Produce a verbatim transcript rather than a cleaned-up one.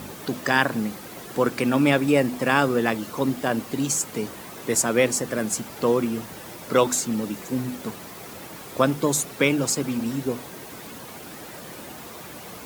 tu carne, porque no me había entrado el aguijón tan triste de saberse transitorio, próximo difunto. Cuántos pelos he vivido,